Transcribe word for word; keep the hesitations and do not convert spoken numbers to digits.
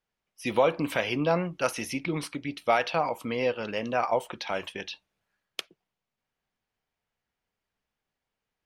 Sie wollten verhindern, dass ihr Siedlungsgebiet weiter auf mehrere Länder aufgeteilt wird.